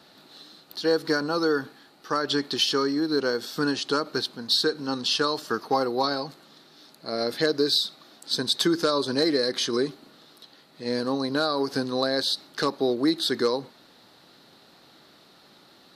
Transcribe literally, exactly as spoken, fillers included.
Today I've got another project to show you that I've finished up. It's been sitting on the shelf for quite a while. Uh, I've had this since two thousand eight actually, and only now within the last couple of weeks ago